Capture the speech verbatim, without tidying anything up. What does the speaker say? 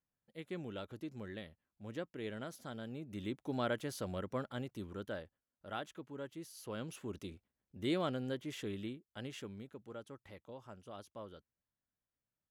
एके मुलाखतींत म्हणलें, म्हज्या प्रेरणास्थानांनी दिलीप कुमाराचें समर्पण आनी तीव्रताय, राज कपूराची स्वयंस्फूर्ती, देव आनंदाची शैली आनी शम्मी कपुराचो ठेको हांचो आस्पाव जाता.